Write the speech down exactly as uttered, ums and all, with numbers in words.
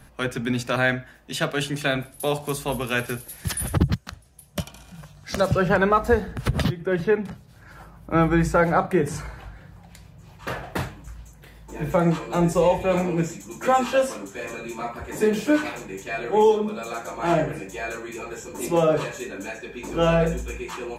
Heute bin ich daheim. Ich habe euch einen kleinen Bauchkurs vorbereitet. Schnappt euch eine Matte, legt euch hin und dann würde ich sagen, ab geht's. Wir fangen an zur Aufwärmung mit Crunches, zehn Stück und eins, zwei, drei,